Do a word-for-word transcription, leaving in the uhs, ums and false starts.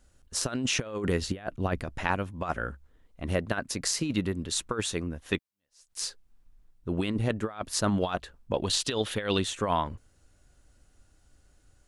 The sun showed as yet like a pat of butter, and had not succeeded in dispersing the thick mists. The wind had dropped somewhat, but was still fairly strong.